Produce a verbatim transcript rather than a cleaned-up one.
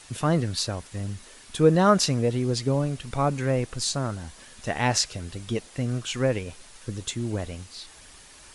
confined himself, then, to announcing that he was going to Padre Passanha to ask him to get things ready for the two weddings.